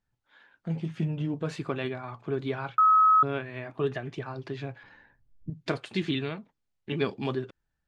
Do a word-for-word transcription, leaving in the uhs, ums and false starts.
Anche il film di Upa si collega a quello di Ark e a quello di Anti-Alt, cioè tra tutti i film, il mio mode